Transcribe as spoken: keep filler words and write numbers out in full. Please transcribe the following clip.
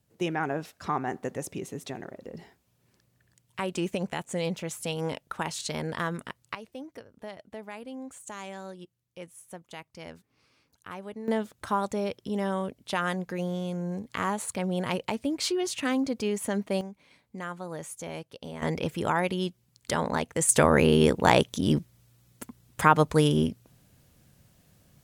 the amount of comment that this piece has generated? I do think that's an interesting question. Um, I think the, the writing style is subjective. I wouldn't have called it, you know, John Green-esque. I mean, I, I think she was trying to do something novelistic. And if you already don't like the story, like you probably